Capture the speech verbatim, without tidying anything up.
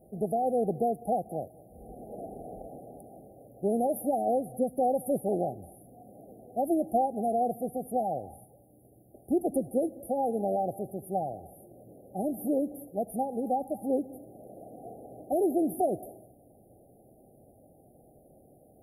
The divider of the Belt Parkway. There were no flowers, just artificial ones. Every apartment had artificial flowers. People took great pride in their artificial flowers. And fruit. Let's not leave out the fruit. Anything fake.